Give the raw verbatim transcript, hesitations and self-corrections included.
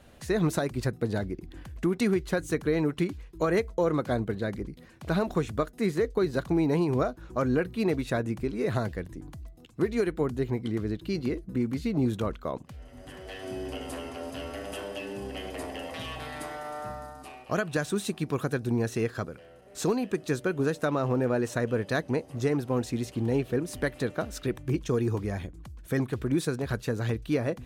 से हमसाये की छत पर जा गिरी। टूटी हुई छत से क्रेन उठी और एक और मकान पर जा गिरी। तहम खुशबख्ती से कोई जख्मी नहीं हुआ और लड़की ने भी शादी के लिए हाँ कर दी। वीडियो रिपोर्ट देखने के लिए विजिट कीजिए B B C news dot com. और अब जासूसी की पुरखतर दुनिया से एक खबर। सोनी पिक्चर्स पर गुज़श्ता माह होने वाले साइबर अटैक में जेम्स बॉन्ड सीरीज की नई फिल्म स्पेक्टर का स्क्रिप्ट भी चोरी हो गया है। फिल्म के प्रोड्यूसर्स ने खदशा जाहिर किया है